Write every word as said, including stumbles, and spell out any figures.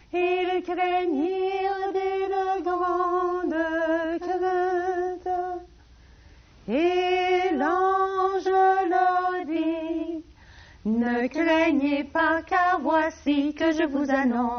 Il craignirent d'une grande crainte. Et l'ange leur dit, ne craignez pas, car voici que je vous annonce